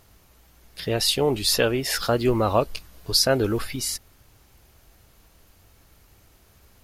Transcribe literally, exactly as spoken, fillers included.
Création du service Radio Maroc au sein de l'Office.